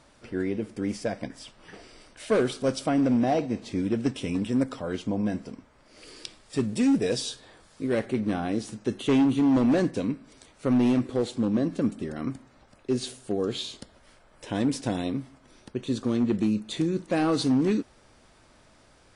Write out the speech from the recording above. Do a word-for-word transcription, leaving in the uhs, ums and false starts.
period of three seconds. First, let's find the magnitude of the change in the car's momentum. To do this, we recognize that the change in momentum from the impulse momentum theorem is force times time, which is going to be two thousand newtons